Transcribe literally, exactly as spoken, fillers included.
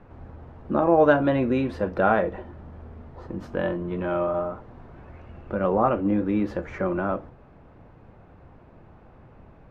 not all that many leaves have died since then, you know, uh, but a lot of new leaves have shown up.